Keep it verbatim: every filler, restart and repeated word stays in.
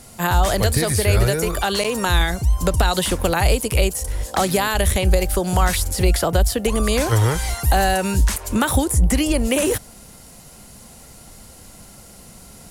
haal. En maar dat is ook de reden dat heel... ik alleen maar bepaalde chocola eet. Ik eet al jaren geen, weet ik veel, Mars, Twix, al dat soort dingen meer. Uh-huh. Um, maar goed, drieënnegentig